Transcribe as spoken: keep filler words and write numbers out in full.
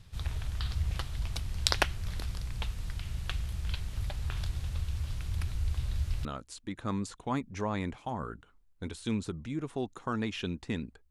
Nuts becomes quite dry and hard and assumes a beautiful carnation tint.